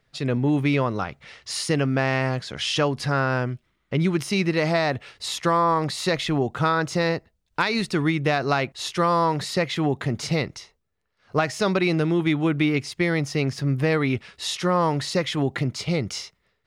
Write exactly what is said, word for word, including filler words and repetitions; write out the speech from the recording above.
watching a movie on like Cinemax or Showtime, and you would see that it had strong sexual content. I used to read that like strong sexual content. Like somebody in the movie would be experiencing some very strong sexual content.